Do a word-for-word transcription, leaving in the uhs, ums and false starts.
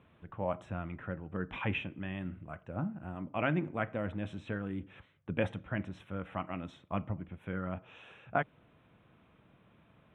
a quite um, incredible, very patient man, Lakhdar. Um, I don't think Lakhdar is necessarily the best apprentice for front runners. I'd probably prefer a, a